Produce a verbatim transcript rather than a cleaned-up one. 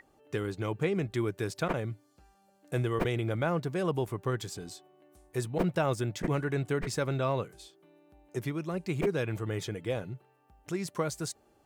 There is no payment due at this time, and the remaining amount available for purchases is one thousand two hundred thirty-seven dollars. If you would like to hear that information again, please press the